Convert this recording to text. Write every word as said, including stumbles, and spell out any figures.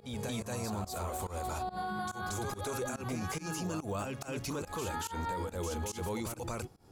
I Diamonds Are Forever. Dwupłytowy album Katie Melua Ultimate Collection pełen przebojów oparty